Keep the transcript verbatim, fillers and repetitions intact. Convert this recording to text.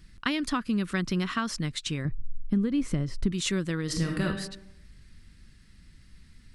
I am talking of renting a house next year, and Liddy says to be sure there is no ghost.